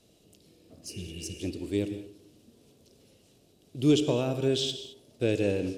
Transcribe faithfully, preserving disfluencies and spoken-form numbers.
senhor Vice-Presidente do Governo, duas palavras para